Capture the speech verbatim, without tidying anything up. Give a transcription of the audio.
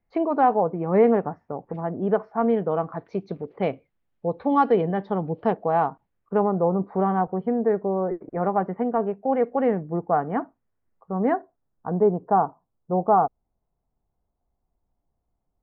친구들하고 어디 여행을 갔어. 그럼 한 이 박 삼 일 너랑 같이 있지 못해. 뭐 통화도 옛날처럼 못 할 거야. 그러면 너는 불안하고 힘들고 여러 가지 생각이 꼬리에 꼬리를 물 거 아니야? 그러면 안 되니까 너가